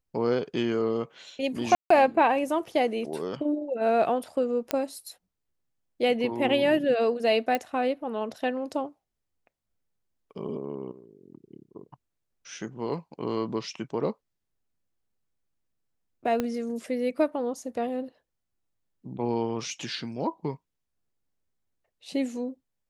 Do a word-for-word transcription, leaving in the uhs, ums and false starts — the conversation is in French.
Ouais, et euh, Et mais je- pourquoi, euh, par exemple, il y a des ouais, trous euh, entre vos postes? Il y a des périodes euh, euh, où vous n'avez pas travaillé pendant très longtemps. euh, je sais pas, euh, bah j'étais pas là. Bah, vous, vous faisiez quoi pendant ces périodes? Bah j'étais chez moi, quoi. Chez vous?